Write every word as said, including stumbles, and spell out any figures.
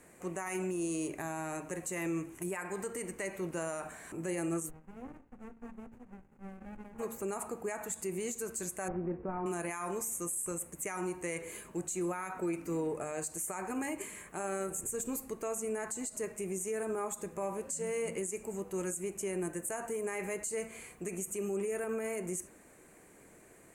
подай ми, а, да речем, ягодата и детето да, да я назва. Обстановка, която ще вижда чрез тази виртуална реалност с, с специалните очила, които а, ще слагаме. А, всъщност по този начин ще активизираме още повече езиковото развитие на децата и най-вече да ги стимулираме